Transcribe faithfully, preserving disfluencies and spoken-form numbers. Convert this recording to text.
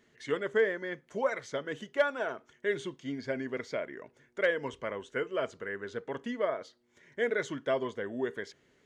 Acción F M, Fuerza Mexicana, en su quince aniversario. Traemos para usted las breves deportivas. En resultados de U F C.